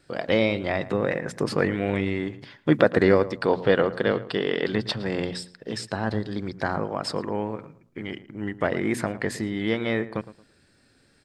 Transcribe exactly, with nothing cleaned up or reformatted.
hogareña y todo esto, soy muy, muy patriótico, pero creo que el hecho de es- estar limitado a solo en mi país, aunque si bien he